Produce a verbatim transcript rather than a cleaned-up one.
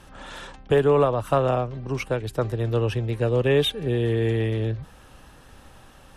pero la bajada brusca que están teniendo los indicadores eh,